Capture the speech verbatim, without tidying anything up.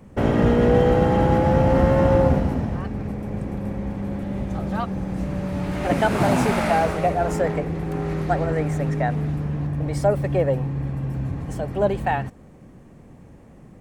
Touch up. And a couple of those supercars will get down a circuit like one of these things can. It can be so forgiving, and so bloody fast.